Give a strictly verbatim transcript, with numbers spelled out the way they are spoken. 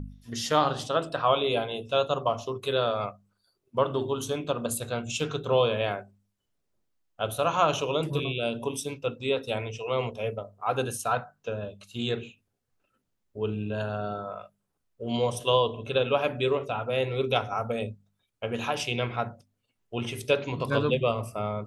بالشهر اشتغلت حوالي يعني تلات أربع شهور كده، برضه كول سنتر، بس كان في شركة راية يعني. بصراحة شغلانة اه. الكول سنتر ديت يعني شغلانة متعبة، عدد الساعات آه، كتير، وال آه، والمواصلات وكده، الواحد بيروح تعبان ويرجع تعبان، ما بيلحقش ينام حد، والشفتات يا دوب. متقلبة.